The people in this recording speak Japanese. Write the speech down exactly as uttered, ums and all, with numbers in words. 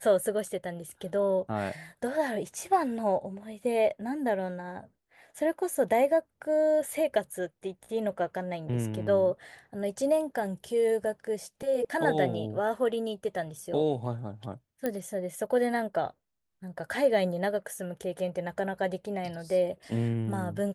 そう、過ごしてたんですけど、はい。どうだろう、一番の思い出、なんだろうな。それこそ大学生活って言っていいのかわかんないんうですけん。ど、あの、一年間休学して、カナダにおー、ワーホリに行ってたんですよ。おー、はいはいはい。そうです、そうです。そこでなんか、なんか海外に長く住む経験ってなかなかできないので、うまあん。文